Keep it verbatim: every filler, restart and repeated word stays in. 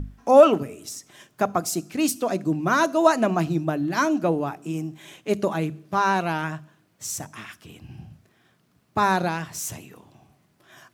Always, kapag si Kristo ay gumagawa ng mahimalang gawain, ito ay para sa akin, para sa iyo.